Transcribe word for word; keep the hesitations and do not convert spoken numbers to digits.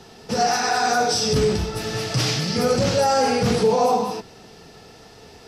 Without you, you're the light before.